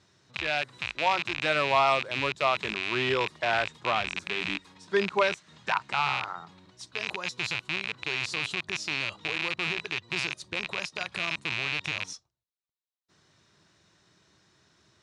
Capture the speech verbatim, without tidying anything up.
Jack, Wanted, Dead or Wild, and we're talking real cash prizes, baby. spin quest dot com. SpinQuest is a free-to-play social casino. Void where prohibited. Visit spin quest dot com for more details.